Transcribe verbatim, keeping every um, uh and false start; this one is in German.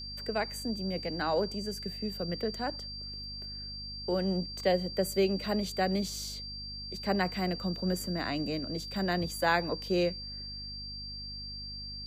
aufgewachsen, die mir genau dieses Gefühl vermittelt hat. Und deswegen kann ich da nicht, ich kann da keine Kompromisse mehr eingehen. Und ich kann da nicht sagen, okay,